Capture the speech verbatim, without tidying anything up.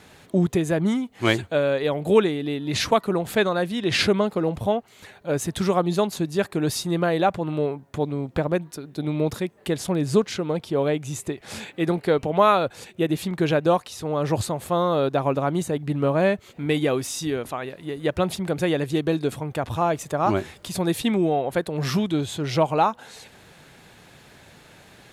ou tes amis. Oui. Euh, et en gros, les, les, les choix que l'on fait dans la vie, les chemins que l'on prend, euh, c'est toujours amusant de se dire que le cinéma est là pour nous, pour nous permettre de nous montrer quels sont les autres chemins qui auraient existé. Et donc, euh, pour moi, il euh, y a des films que j'adore qui sont Un jour sans fin euh, d'Harold Ramis avec Bill Murray, mais il y a aussi, enfin, il y, y, y a plein de films comme ça. Il y a La vie est belle de Frank Capra, et cetera, ouais. qui sont des films où en, en fait on joue de ce genre-là.